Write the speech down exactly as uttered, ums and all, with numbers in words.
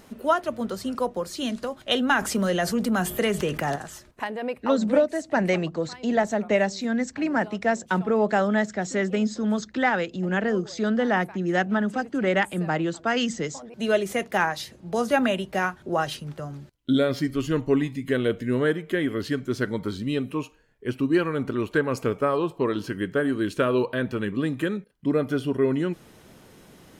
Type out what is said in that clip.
cuatro punto cinco por ciento, el máximo de las últimas tres décadas. Los brotes pandémicos y las alteraciones climáticas han provocado una escasez de insumos clave y una reducción de la actividad manufacturera en varios países. Divalicet Cash, Voz de América, Washington. La situación política en Latinoamérica y recientes acontecimientos estuvieron entre los temas tratados por el secretario de Estado Antony Blinken durante su reunión